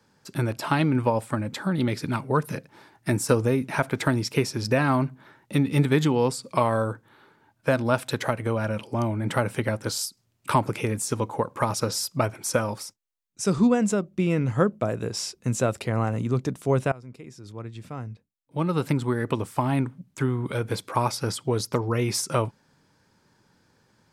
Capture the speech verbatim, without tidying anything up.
And the time involved for an attorney makes it not worth it. And so they have to turn these cases down. And individuals are then left to try to go at it alone and try to figure out this complicated civil court process by themselves. So who ends up being hurt by this in South Carolina? You looked at four thousand cases. What did you find? One of the things we were able to find through uh, this process was the race of